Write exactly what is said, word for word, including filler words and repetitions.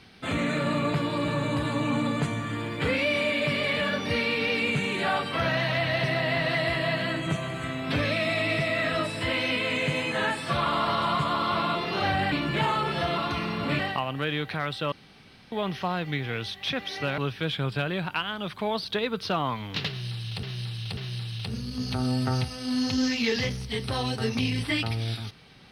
On Radio Carousel, one five meters, Chips there, the Fish will tell you, and of course David's song. Ooh, you're listening for the music.